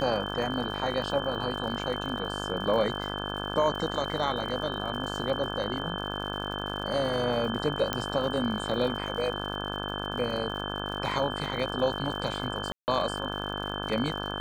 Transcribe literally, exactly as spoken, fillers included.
انت تعمل حاجة شبه الهايك او مش هايكنج، بس اللي هو ايه تقعد تطلع كده على جبل، على نص جبل تقريبا. آه بتبدأ تستخدم سلال بحبال، بتحاول في حاجات اللي هو تنط عشان توصلها اصلا. جميل.